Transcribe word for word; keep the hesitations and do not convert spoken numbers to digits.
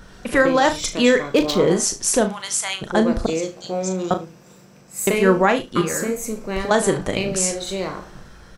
If your left ear itches, someone is saying unpleasant things. If your right ear, pleasant things.